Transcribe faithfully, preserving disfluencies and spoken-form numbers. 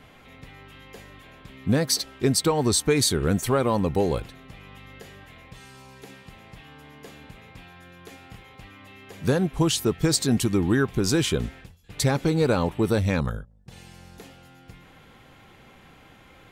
Next, install the spacer and thread on the bullet. Then push the piston to the rear position, tapping it out with a hammer.